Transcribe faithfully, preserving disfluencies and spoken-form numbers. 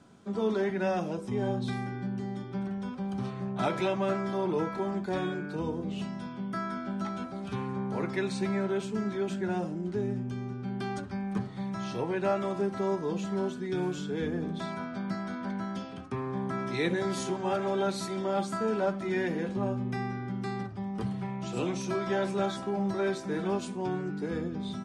Dándole gracias, aclamándolo con cantos, porque el Señor es un Dios grande, soberano de todos los dioses. Tiene en su mano las cimas de la tierra, son suyas las cumbres de los montes.